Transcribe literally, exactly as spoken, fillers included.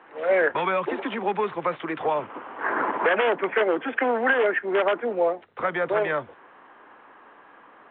Ouais. Bon, ben alors, qu'est-ce que tu proposes qu'on fasse tous les trois? Ben non, on peut faire tout ce que vous voulez, hein. Je suis ouvert à tout, moi. Très bien, très ouais. bien.